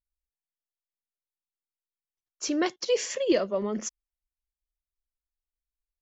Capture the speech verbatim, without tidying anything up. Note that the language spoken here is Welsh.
Ti'n medru ffrio fo mewn